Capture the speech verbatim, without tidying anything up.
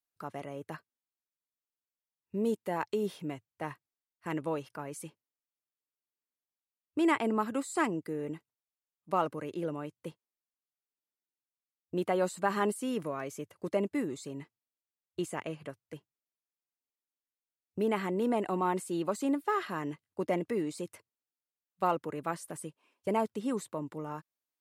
kavereita. Mitä ihmettä, hän voihkaisi. Minä en mahdu sänkyyn, Valpuri ilmoitti. Mitä jos vähän siivoaisit, kuten pyysin, isä ehdotti. Minähän nimenomaan siivosin vähän, kuten pyysit, Valpuri vastasi ja näytti hiuspompulaa,